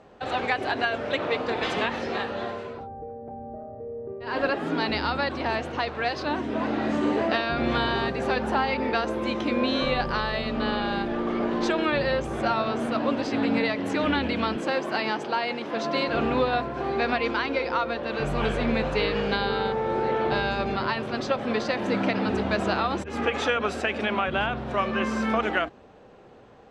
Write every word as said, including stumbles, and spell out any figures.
Aus einem ganz anderen Blickwinkel betrachten. Also das ist meine Arbeit, die heißt High Pressure. Ähm, die soll zeigen, dass die Chemie ein äh, Dschungel ist aus unterschiedlichen Reaktionen, die man selbst eigentlich als Laie nicht versteht, und nur wenn man eben eingearbeitet ist oder sich mit den äh, ähm, einzelnen Stoffen beschäftigt, kennt man sich besser aus. This picture was taken in my lab from this photograph.